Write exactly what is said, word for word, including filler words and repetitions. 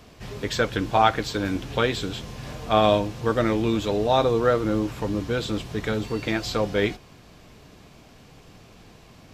except in pockets and in places, uh, we're going to lose a lot of the revenue from the business because we can't sell bait.